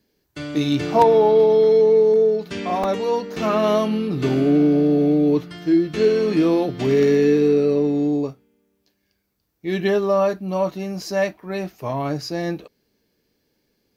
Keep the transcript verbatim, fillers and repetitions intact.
Behold, I will come, Lord, to do your will. You delight not in sacrifice, and